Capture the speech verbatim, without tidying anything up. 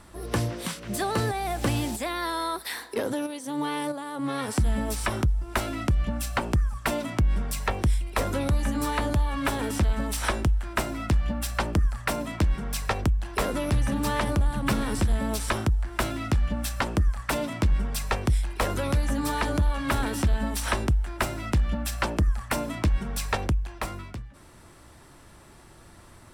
Don't let me down. You're the reason why I love myself. You're the reason why I love myself. You're the reason why I love myself. You're the reason why I love myself.